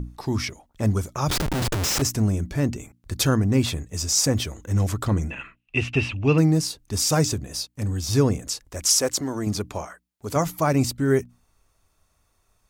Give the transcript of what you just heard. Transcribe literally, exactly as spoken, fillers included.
crucial, and with obstacles consistently impending, determination is essential in overcoming them. It's this willingness, decisiveness, and resilience that sets Marines apart. With our fighting spirit,